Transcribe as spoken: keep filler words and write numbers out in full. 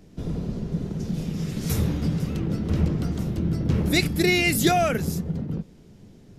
Victory is yours!